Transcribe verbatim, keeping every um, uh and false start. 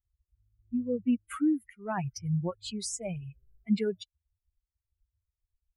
You will be proved right in what you say, and your